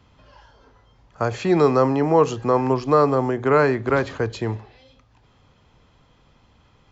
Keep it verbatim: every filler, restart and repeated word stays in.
афина нам не может нам нужна нам игра играть хотим